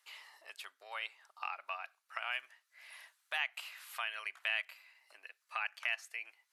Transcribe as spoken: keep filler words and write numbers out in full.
It's your boy, Autobot Prime. Back, finally back in the podcasting